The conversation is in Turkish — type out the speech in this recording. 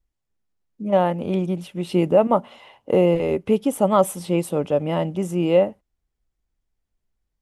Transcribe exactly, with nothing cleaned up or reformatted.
Yani ilginç bir şeydi ama e, peki sana asıl şeyi soracağım. Yani diziye